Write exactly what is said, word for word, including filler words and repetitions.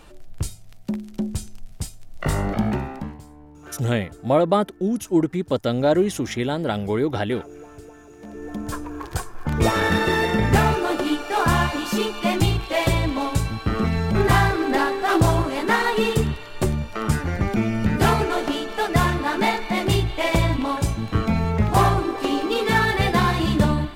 न्हय, मळबांत ऊंच उडपी पतंगारूय सुशीलान रांगोळ्यो घाल्यो.